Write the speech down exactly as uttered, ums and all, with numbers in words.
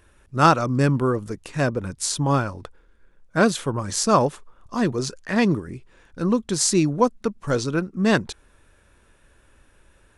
Not a member of the cabinet smiled. As for myself, I was angry and looked to see what the president meant.